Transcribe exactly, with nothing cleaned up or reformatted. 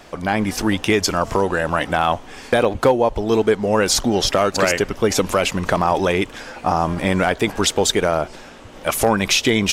ninety-three kids in our program right now. That'll go up a little bit more as school starts because right. typically some freshmen come out late. Um, and I think we're supposed to get a, a foreign exchange